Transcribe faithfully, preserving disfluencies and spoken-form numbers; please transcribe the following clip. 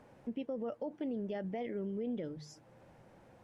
and people were opening their bedroom windows.